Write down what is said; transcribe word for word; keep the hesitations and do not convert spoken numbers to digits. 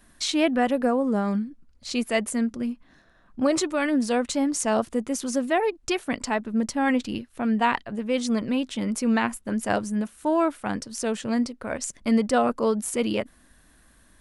"She had better go alone," she said simply. Winterbourne observed to himself that this was a very different type of maternity from that of the vigilant matrons who massed themselves in the forefront of social intercourse in the dark old city.